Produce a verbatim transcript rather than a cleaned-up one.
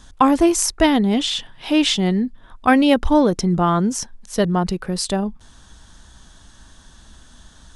"Are they Spanish, Haitian, or Neapolitan bonds?" said Monte Cristo.